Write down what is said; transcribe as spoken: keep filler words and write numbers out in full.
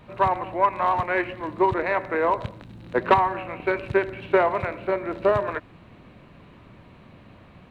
promised one nomination would go to Hemphill. The congressman says fifty-seven, and Senator Thurman